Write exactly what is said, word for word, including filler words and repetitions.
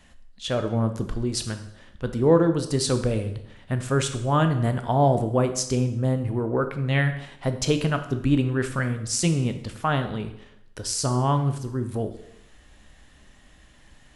shouted one of the policemen, but the order was disobeyed, and first one and then all the white-stained men who were working there had taken up the beating refrain, singing it defiantly, the song of the revolt.